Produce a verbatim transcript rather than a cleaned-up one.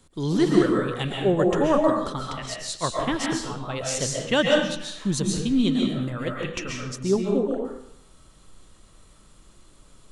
Literary and oratorical contests are passed upon by a set of judges whose opinion of merit determines the award.